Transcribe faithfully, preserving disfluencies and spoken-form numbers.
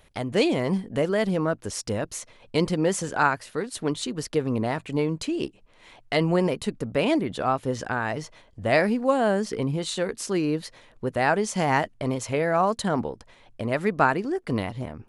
And then they led him up the steps into Missus Oxford's when she was giving an afternoon tea. And when they took the bandage off his eyes, there he was in his shirt sleeves, without his hat and his hair all tumbled, and everybody looking at him.